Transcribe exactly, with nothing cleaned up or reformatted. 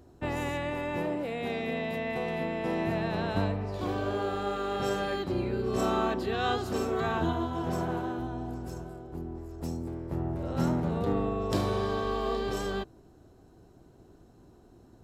But you are just right. Oh.